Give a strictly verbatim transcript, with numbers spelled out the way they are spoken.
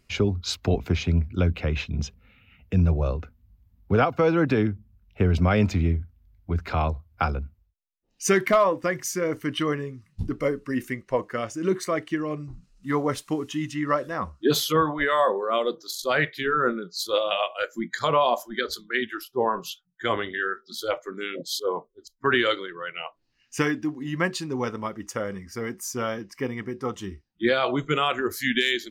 sport fishing locations in the world. Without further ado, here is my interview with Carl Allen. So Carl, thanks uh, for joining the Boat Briefing podcast. It looks like you're on your Westport G G right now. Yes, sir, we are. We're out at the site here, and it's uh, if we cut off, we got some major storms coming here this afternoon, so it's pretty ugly right now. So the, you mentioned the weather might be turning, so it's uh, it's getting a bit dodgy. Yeah, we've been out here a few days, and